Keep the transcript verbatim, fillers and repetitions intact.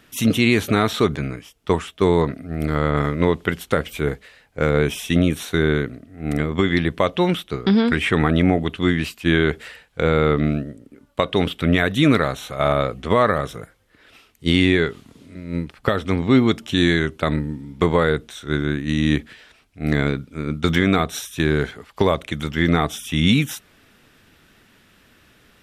интересная особенность. То, что, ну вот представьте, синицы вывели потомство, угу. причем они могут вывести потомство не один раз, а два раза. И в каждом выводке там бывает и до двенадцати, вкладки до двенадцати яиц.